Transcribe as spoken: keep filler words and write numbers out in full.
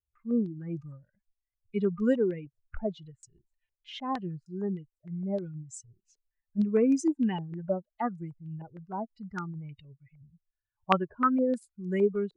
true laborer. It obliterates prejudices, shatters limits and narrownesses, and raises man above everything that would like to dominate over him, while the communist labors